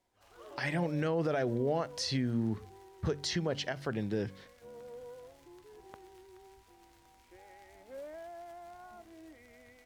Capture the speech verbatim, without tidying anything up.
I don't know that I want to put too much effort into...